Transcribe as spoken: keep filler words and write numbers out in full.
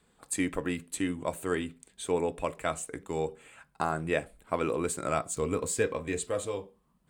two, probably two or three solo podcasts ago. And yeah, have a little listen to that. So a little sip of the espresso.